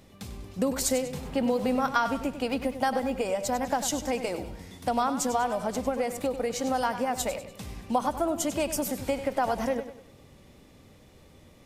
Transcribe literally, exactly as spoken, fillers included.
દુઃખ છે કે મોરબીમાં આવી તે કેવી ઘટના બની ગઈ, અચાનક આ શું થઈ ગયું? તમામ જવાનો હજુ પણ રેસ્ક્યુ ઓપરેશનમાં લાગ્યા છે. મહત્વનું છે કે એકસો સિત્તેર કરતા વધારે